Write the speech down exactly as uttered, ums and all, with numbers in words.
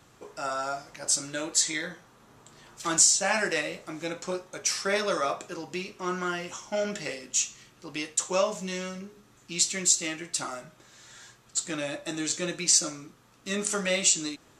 Uh, got some notes here. On Saturday, I'm going to put a trailer up. It'll be on my homepage. It'll be at twelve noon Eastern Standard Time. It's gonna, and there's going to be some information that